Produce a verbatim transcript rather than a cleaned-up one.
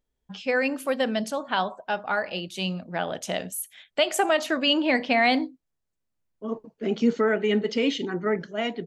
caring for the mental health of our aging relatives. Thanks so much for being here, Karen. Well, thank you for the invitation. I'm very glad to